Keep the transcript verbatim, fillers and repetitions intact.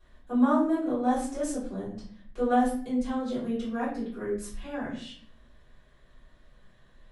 Among them, the less disciplined, the less intelligently directed groups perish.